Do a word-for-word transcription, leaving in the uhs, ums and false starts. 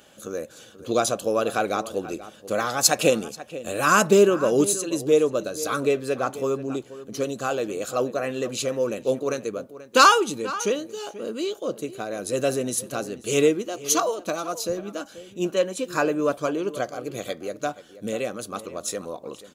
ხლე თუ გასათხოვარი ხარ გათხოვდი თუ რაღაცა ქენი რა ბერობა ოცი წლის ბერობა და ზანგებზე გათხოვებული ჩვენი ქალები ეხლა უკრაინელები შემოვლენ კონკურენტებად დავიჯდეთ ჩვენ და ვიყოთ იქ არა ზედაზენის მთაზე ბერები და ვშავოთ რაღაცეები და ინტერნეტში ქალები ვათვალიეროთ რა კარგი ფეხები აქვს და მე ამას მასტურბაცია მოვაყოლოთ